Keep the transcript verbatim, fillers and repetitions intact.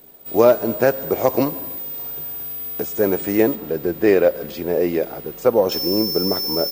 وانتهت بحكم استئنافيا لدى الدائرة الجنائية عدد سبعة وعشرين بالمحكمة